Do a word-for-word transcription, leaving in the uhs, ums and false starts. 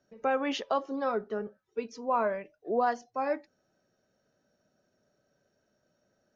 The parish of Norton Fitzwarren was part